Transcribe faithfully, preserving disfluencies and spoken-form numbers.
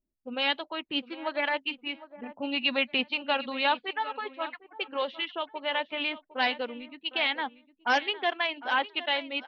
तो मैं या तो कोई टीचिंग वगैरह की चीज देखूंगी कि भाई टीचिंग कर दूं, या फिर ना मैं कोई छोटी मोटी ग्रोसरी शॉप वगैरह के लिए ट्राई करूंगी, क्योंकि क्या है ना, अर्निंग करना इन- आज के टाइम में